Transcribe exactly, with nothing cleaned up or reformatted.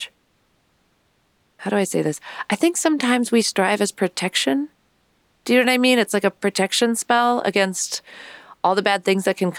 how do I say this? I think sometimes we strive as protection. Do you know what I mean? It's like a protection spell against all the bad things that can